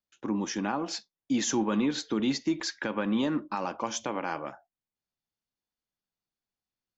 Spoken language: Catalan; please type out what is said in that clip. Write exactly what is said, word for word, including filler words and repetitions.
promocionals i souvenirs turístics que venien a la Costa Brava.